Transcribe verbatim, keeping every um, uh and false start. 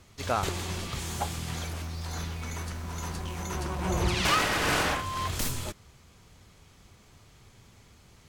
Fica.